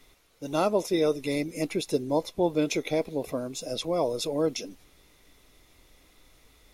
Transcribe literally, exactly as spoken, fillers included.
The novelty of the game interested multiple venture capital firms as well as Origin.